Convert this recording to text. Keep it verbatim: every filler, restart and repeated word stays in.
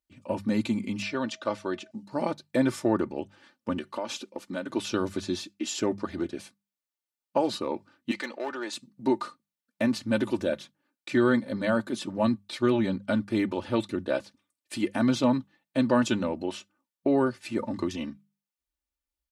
of making insurance coverage broad and affordable when the cost of medical services is so prohibitive. Also, you can order his book, End Medical Debt, Curing America's one trillion Unpayable Healthcare Debt, via Amazon and Barnes and Nobles or via Oncozine.